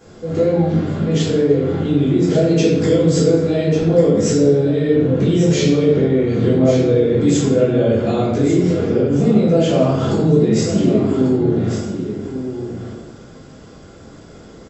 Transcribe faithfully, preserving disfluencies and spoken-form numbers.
Putem niște indivizi care încercăm să ne întrebăm, să ne priem și noi pe, pe marile piscuri ale artei, venind așa cu modestie, cu